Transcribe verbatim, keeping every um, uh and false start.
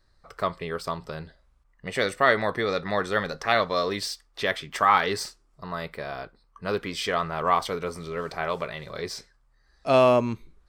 the company or something. I mean, sure, there's probably more people that are more deserving of the title, but at least she actually tries. Unlike uh, another piece of shit on that roster that doesn't deserve a title, but anyways. Um,